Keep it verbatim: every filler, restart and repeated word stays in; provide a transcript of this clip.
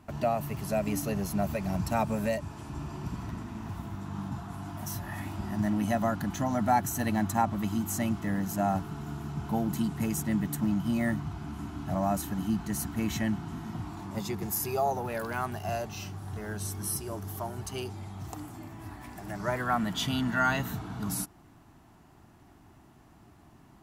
off because obviously there's nothing on top of it. And then we have our controller box sitting on top of a heatsink. There is uh, gold heat paste in between here. That allows for the heat dissipation. As you can see all the way around the edge, there's the sealed foam tape. And then right around the chain drive, you'll see